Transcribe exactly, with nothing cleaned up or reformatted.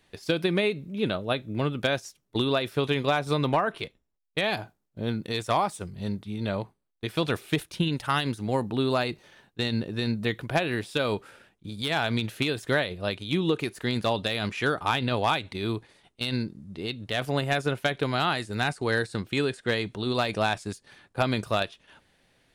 So they made, you know, like one of the best blue light filtering glasses on the market. Yeah. And it's awesome. And, you know, they filter fifteen times more blue light than than their competitors. So, yeah, I mean, Felix Gray, like, you look at screens all day, I'm sure. I know I do. And it definitely has an effect on my eyes. And that's where some Felix Gray blue light glasses come in clutch.